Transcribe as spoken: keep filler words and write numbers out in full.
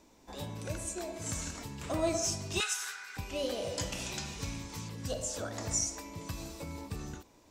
big this is. Oh, it's this big. This one's